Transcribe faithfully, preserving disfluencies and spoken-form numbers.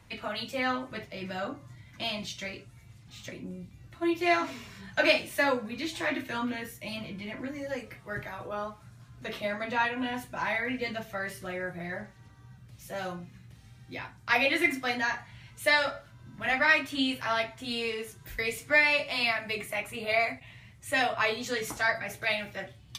a ponytail with a bow and straight, straightened ponytail. Okay, so we just tried to film this and it didn't really like work out well. The camera died on us, but I already did the first layer of hair. So yeah, I can just explain that. So whenever I tease, I like to use free spray and big sexy hair. So I usually start by spraying with the